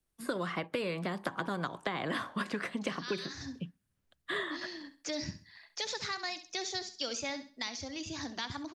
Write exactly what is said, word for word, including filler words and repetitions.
次我还被人家砸到脑袋了，我就更加不忍心。这就是他们，就是有些男生力气很大，他们